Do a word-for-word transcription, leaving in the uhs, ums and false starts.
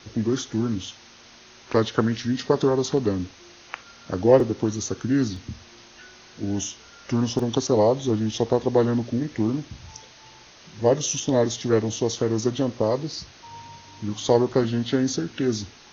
com dois turnos, praticamente vinte e quatro horas rodando. Agora, depois dessa crise, os turnos foram cancelados, a gente só está trabalhando com um turno. Vários funcionários tiveram suas férias adiantadas e o que sobra para a gente é a incerteza.